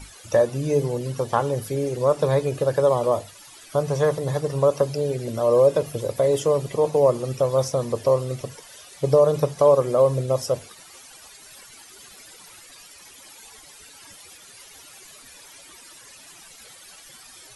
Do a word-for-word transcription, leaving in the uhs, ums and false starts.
تقدير وان انت تتعلم فيه، المرتب هيجي كده كده مع الوقت. فانت شايف ان حته المرتب دي من اولوياتك في, في اي شغل بتروحه، ولا انت مثلا بتطور ان انت بتدور انت تطور الاول من نفسك؟